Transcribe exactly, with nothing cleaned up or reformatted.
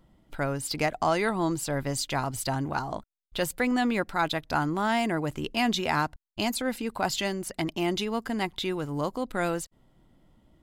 Pros to get all your home service jobs done well. Just bring them your project online or with the Angie app, answer a few questions, and Angie will connect you with local pros